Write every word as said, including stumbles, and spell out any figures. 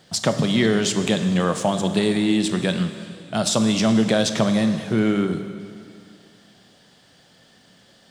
last couple of years, we're getting your Alfonso Davies, we're getting uh, some of these younger guys coming in who